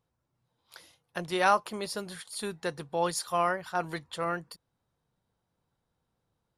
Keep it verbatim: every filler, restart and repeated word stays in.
And the alchemist understood that the boy's heart had returned to